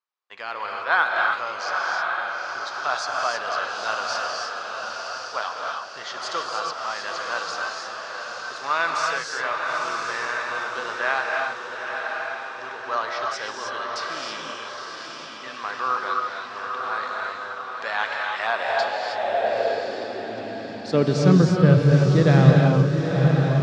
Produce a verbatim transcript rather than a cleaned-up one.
They got away with that because it was classified as a medicine. Well, they should still classify it as a medicine. Because when I'm sick or have the flu, man, a little bit of that, little, well, I should say a little bit of tea in my bourbon, and I am back at it. So December fifth, get out.